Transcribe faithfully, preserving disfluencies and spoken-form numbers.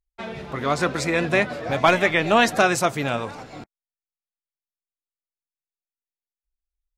Porque va a ser presidente, me parece que no está desafinado.